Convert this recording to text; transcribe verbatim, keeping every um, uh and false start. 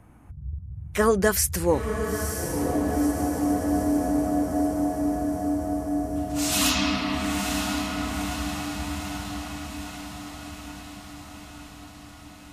Колдовство.